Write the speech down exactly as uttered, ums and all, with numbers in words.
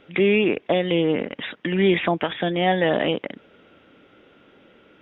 Lui, elle est, lui et son personnel euh,